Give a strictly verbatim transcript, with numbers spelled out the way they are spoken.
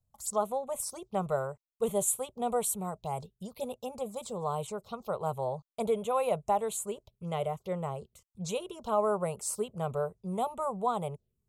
level with Sleep Number. With a Sleep Number smart bed, you can individualize your comfort level and enjoy a better sleep night after night. J D Power ranks Sleep Number number one in